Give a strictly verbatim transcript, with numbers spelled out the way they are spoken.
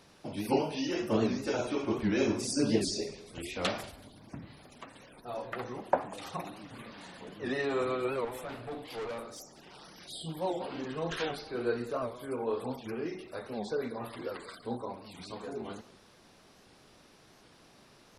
du vampire dans la littérature populaire au dix-neuvième siècle. Richard. Alors, bonjour. Et euh, en fin de compte, voilà, souvent les gens pensent que la littérature vampirique a commencé avec Dracula, donc en dix-huit cent quatre-vingt-dix.